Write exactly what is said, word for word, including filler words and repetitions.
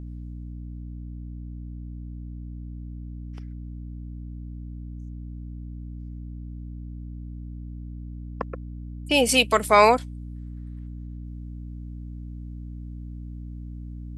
Sí, sí, por favor.